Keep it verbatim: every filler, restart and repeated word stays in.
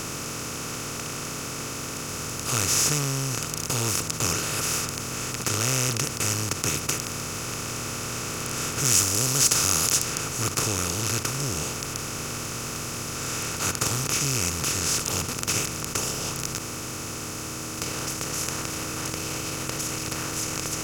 I sing of Olaf, glad and big, whose warmest heart recoiled at war, a conscientious objector.